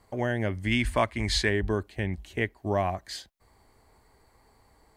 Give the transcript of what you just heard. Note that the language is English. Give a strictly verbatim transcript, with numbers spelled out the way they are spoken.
wearing a V fucking saber can kick rocks.